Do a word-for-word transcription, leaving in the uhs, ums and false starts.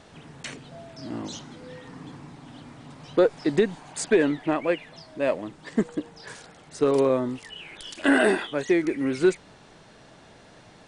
Oh. But it did spin, not like that one. So um, I think it can resist